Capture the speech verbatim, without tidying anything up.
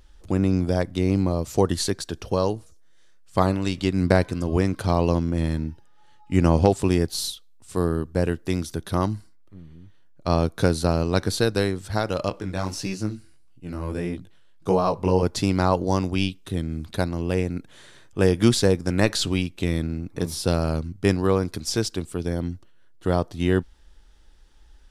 winning that game uh, forty-six to twelve, finally getting back in the win column, and you know, hopefully it's for better things to come. Because, mm-hmm. uh, uh, like I said, they've had an up and down season. You know, they go out, blow a team out one week, and kind of lay in, lay a goose egg the next week, and mm-hmm. it's uh, been real inconsistent for them throughout the year.